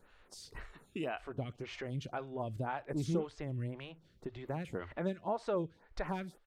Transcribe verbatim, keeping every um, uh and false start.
yeah. for Doctor Strange. I love that. It's mm-hmm. so Sam Raimi to do that. True. And then also to have